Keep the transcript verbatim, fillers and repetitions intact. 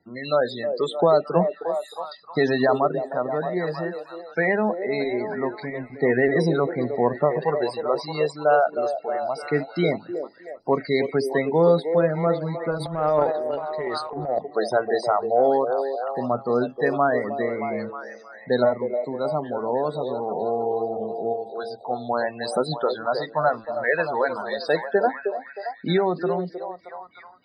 en mil novecientos cuatro, que se llama Ricardo Eliezer, pero eh, lo que interesa y lo que importa, por decirlo así, es la, los poemas que él tiene, porque pues tengo dos poemas muy plasmados, uno que es como pues al desamor, como a todo el tema de, de, de las rupturas amorosas o, o, o pues como en esta situación así con las mujeres, bueno, etcétera, y otro